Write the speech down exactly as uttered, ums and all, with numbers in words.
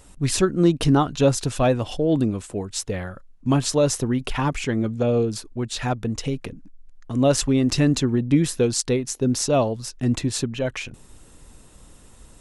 We certainly cannot justify the holding of forts there, much less the recapturing of those which have been taken, unless we intend to reduce those states themselves into subjection.